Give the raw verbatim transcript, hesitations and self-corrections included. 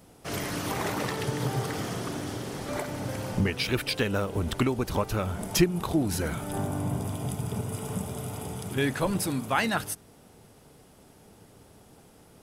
Mit Schriftsteller und Globetrotter Tim Kruse. Willkommen zum Weihnachts...